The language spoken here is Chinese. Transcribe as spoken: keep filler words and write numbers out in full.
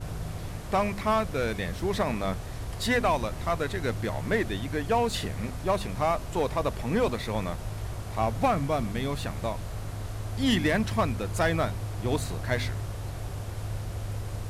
当他的脸书上呢接到了他的这个表妹的一个邀请，邀请他做他的朋友的时候呢，他万万没有想到，一连串的灾难由此开始。